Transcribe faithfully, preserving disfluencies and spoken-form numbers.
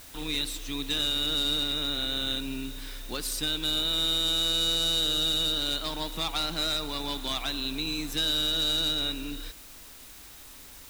يسجدان والسماء رفعها ووضع الميزان